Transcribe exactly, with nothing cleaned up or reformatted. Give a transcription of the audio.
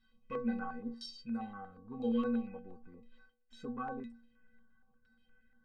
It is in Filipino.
pagnanais na gumawa ng mabuti. Subalit